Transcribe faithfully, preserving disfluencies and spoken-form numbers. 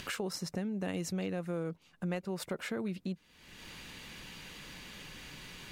actual system that is made of a, a metal structure with each